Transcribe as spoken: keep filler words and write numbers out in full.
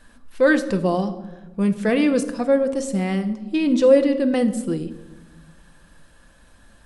First of all, when Freddie was covered with the sand, he enjoyed it immensely.